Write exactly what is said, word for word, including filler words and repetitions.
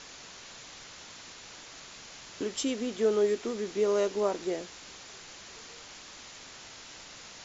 включи видео на ютубе белая гвардия